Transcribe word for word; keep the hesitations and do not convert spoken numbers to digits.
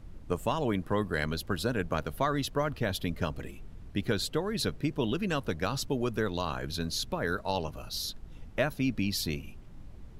The following program is presented by the Far East Broadcasting Company because stories of people living out the gospel with their lives inspire all of us. F E B C.